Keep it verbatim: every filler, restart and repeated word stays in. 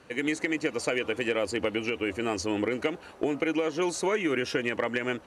Из Комитета Совета Федерации по бюджету и финансовым рынкам он предложил свое решение проблемы.